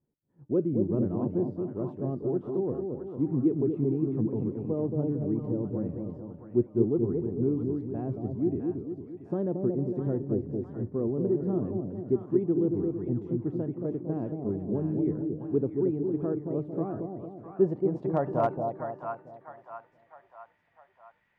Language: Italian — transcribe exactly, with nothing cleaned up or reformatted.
Whether you run an office, restaurant, or store, you can get what you need from over twelve hundred retail brands. With delivery that moves as fast as you do. Sign up for Instacart Business, and for a limited time, get free delivery and two percent credit back for one year with a free Instacart Plus trial. Visit Instacart dot com.